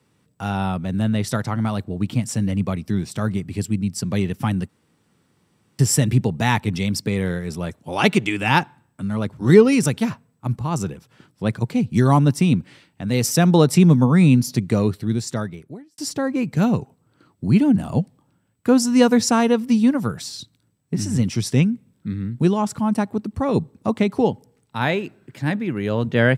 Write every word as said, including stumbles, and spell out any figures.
Um, and then they start talking about like, well, we can't send anybody through the Stargate because we need somebody to find the, to send people back. And James Spader is like, well, I could do that. And they're like, really? He's like, yeah, I'm positive. Like, okay, you're on the team. And they assemble a team of Marines to go through the Stargate. Where does the Stargate go? We don't know. It goes to the other side of the universe. This mm-hmm. is interesting. Mm-hmm. We lost contact with the probe. Okay, cool. I can I be real, Derek?